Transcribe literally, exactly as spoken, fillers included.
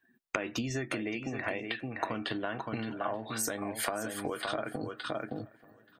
Bei dieser Gelegenheit konnte Langton auch seinen Fall vortragen.